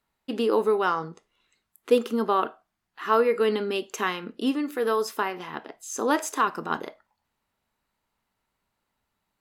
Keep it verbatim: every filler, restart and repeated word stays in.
be overwhelmed thinking about how you're going to make time even for those five habits. So let's talk about it.